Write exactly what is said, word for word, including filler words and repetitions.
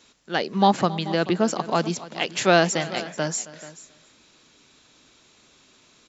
like more familiar because of all these actress and actors